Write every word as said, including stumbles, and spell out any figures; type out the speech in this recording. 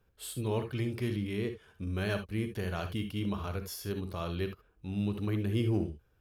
Snorkelling کے لیے میں اپنی تیراکی کی مہارت سے متعلق مطمئن نہیں ہوں۔